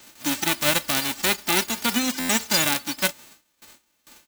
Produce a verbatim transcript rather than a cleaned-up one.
दूसरे पर पानी फेंकते तो कभी उसमें तैराकी कर